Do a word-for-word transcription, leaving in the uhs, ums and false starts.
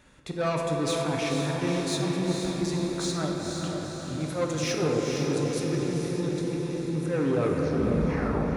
After this fashion had been something of pleasing excitement, he felt assured that he was exhibiting ability very open.